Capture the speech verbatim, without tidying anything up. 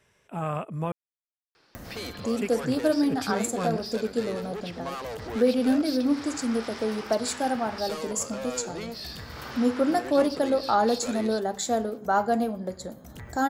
దీంతో తీవ్రమైన అలసట ఒత్తిడికి లోనవుతుంటారు. వీటి నుండి విముక్తి చెందుటకు ఈ పరిష్కార మార్గాలు తెలుసుకుంటే చాలు. మీకున్న కోరికలు, ఆలోచనలు, లక్ష్యాలు బాగానే ఉండొచ్చు, కానీ